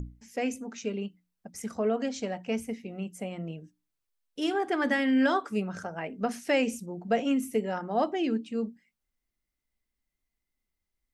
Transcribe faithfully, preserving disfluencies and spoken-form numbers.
פייסבוק שלי, הפסיכולוגיה של הכסף עם ניצה יניב. אם אתם עדיין לא עוקבים אחריי, בפייסבוק, באינסטגרם או ביוטיוב,